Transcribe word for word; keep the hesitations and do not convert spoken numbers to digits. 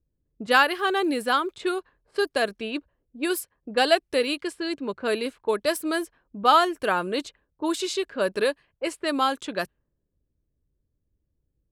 جارحانہ نظام چھُ سُہ ترتیٖب یُس غلط طریقہٕ سۭتۍ مُخٲلف کورٹس منٛز بال تراونٕچ کوٗششہِ خٲطرٕ استعمال چھُ گژھان۔